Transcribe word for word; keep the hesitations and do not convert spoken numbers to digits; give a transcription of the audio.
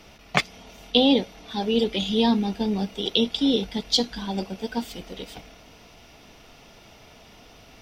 އޭރު ހަވީރުގެ ހިޔާމަގަށް އޮތީ އެކީ އެކައްޗަށް ކަހަލަ ގޮތަކަށް ފެތުރިފަ